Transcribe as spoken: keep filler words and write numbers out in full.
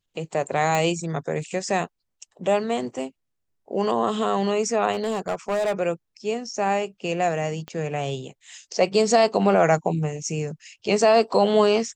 está tragadísima, pero es que, o sea, realmente uno, ajá, uno dice vainas acá afuera, pero quién sabe qué le habrá dicho él a ella. O sea, quién sabe cómo lo habrá convencido, quién sabe cómo es